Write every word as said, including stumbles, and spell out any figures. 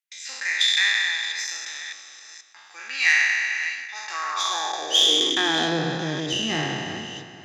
Szokás elváltoztatom. Akkor milyen hatalmas lehetőség áll előttem, és milyen